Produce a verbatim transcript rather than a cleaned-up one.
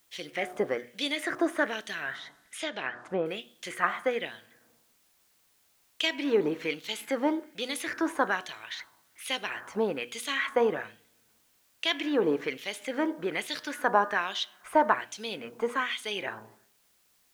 في الفستيفال بنسخته سبعة عشر سبعة ثمانية تسعة حزيران. كابريولي فيلم فستيفال بنسخته سبعة عشر سبعة ثمانية تسعة حزيران. كابريولي فيلم فستيفال بنسخته سبعة عشر سبعة ثمانية تسعة حزيران.